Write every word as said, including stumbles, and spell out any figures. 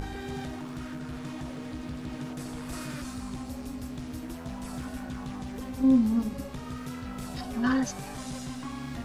うんうん。します。